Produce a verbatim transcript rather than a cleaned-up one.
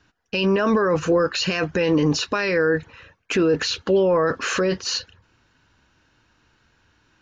A number of works have been inspired to explore Fritz